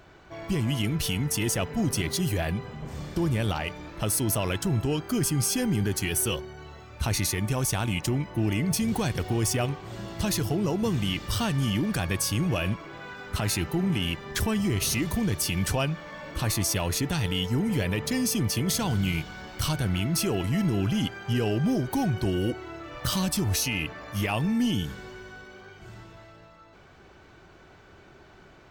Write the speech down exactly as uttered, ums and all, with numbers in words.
便于荧屏结下不解之缘。多年来，他塑造了众多个性鲜明的角色。他是《神雕侠侣》中古灵精怪的郭襄，他是《红楼梦》里叛逆勇敢的晴雯，他是宫里穿越时空的晴川，他是《小时代》里永远的真性情少女。他的名就与努力有目共睹，他就是杨幂。